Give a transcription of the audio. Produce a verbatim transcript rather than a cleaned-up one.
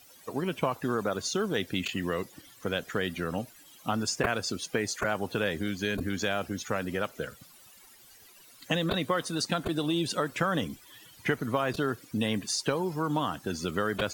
But we're going to talk to her about a survey piece she wrote for that trade journal on the status of space travel today. Who's in, who's out, who's trying to get up there. And in many parts of this country, the leaves are turning. TripAdvisor named Stowe, Vermont as the very best